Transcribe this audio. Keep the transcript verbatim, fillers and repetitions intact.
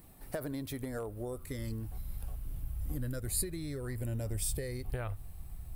have an engineer working in another city or even another state. Yeah.